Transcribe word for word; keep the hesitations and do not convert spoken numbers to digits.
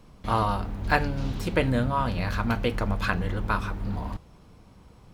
เอ่ออันที่เป็นเนื้องอกอย่างเงี้ยครับมันเป็นกรรมพันธุ์ด้วยหรือเปล่าครับคุณหมอ